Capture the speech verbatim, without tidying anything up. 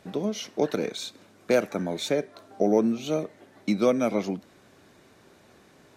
dos o tres, perd amb el set o l'onze i dóna resultat.